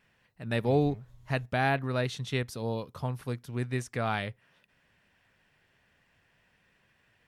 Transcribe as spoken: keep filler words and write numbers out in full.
and they've all mm-hmm. had bad relationships or conflict with this guy.